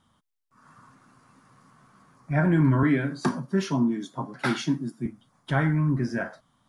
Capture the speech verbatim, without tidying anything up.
Avenue Maria's official news publication is the "Guyane Gazette".